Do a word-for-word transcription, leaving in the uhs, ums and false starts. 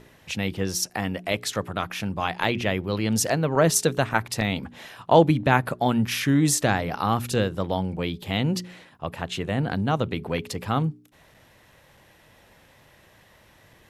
Sneakers and extra production by A J Williams and the rest of the Hack team. I'll be back on Tuesday after the long weekend. I'll catch you then. Another big week to come.